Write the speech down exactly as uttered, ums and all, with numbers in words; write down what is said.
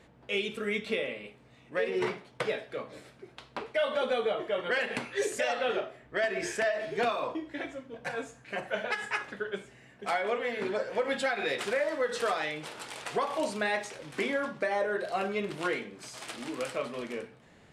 A three K. Ready? A yeah, go. Go, go, go, go, go, go. Ready, set, go, go, go. Ready, set, go. You guys are the best. best Chris. Alright, what are we what, what are we trying today? Today we're trying Ruffles Max beer battered onion rings. Ooh, that sounds really good.